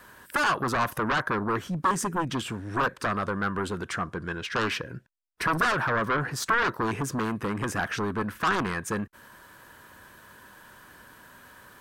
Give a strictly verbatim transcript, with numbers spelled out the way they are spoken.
thought was off the record, where he basically just ripped on other members of the Trump administration. Turns out, however, historically, his main thing has actually been finance, and